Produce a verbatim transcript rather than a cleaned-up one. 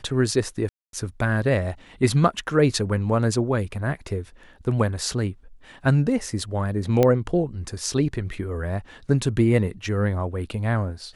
to resist the effects of bad air is much greater when one is awake and active than when asleep, and this is why it is more important to sleep in pure air than to be in it during our waking hours.